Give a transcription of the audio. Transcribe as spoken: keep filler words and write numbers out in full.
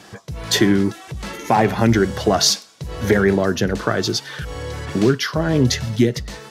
to five hundred plus very large enterprises. We're trying to get